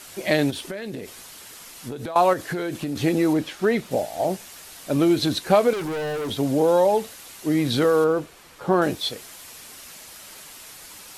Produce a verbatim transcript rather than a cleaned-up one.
and spending. The dollar could continue its free fall and lose its coveted role as a world reserve currency.